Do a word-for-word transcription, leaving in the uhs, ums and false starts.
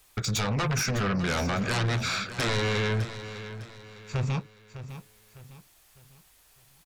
Açacağını da düşünüyorum bir yandan. Yani eee Hı hı.